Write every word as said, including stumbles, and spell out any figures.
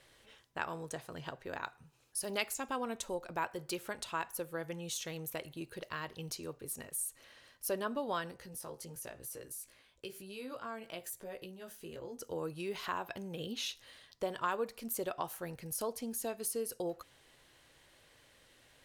That one will definitely help you out. So next up, I want to talk about the different types of revenue streams that you could add into your business. So number one, consulting services. If you are an expert in your field or you have a niche, then I would consider offering consulting services or